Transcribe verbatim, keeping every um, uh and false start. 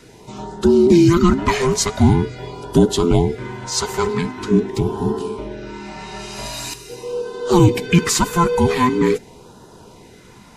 तुम भी अगर टहल सको तो चलो सफर में धूप तो होगी। एक एक सफर को हमने